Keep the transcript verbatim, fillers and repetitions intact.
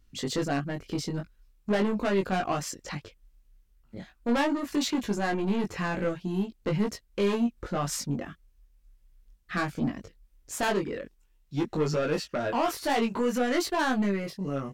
میشه چه زحمتی کشیدم، ولی اون کار یه کار آسه تک. اون بعد گفتش که تو زمینه طراحی بهت A پلاس میدم. حرفی نده. صد رو گرفت. یه گزارش بعد. آفرین گزارش برم نوشت.